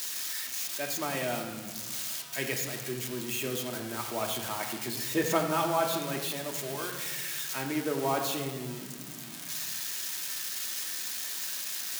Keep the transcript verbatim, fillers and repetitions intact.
That's my, um, I guess I binge-worthy shows when I'm not watching hockey, because if I'm not watching, like, Channel four, I'm either watching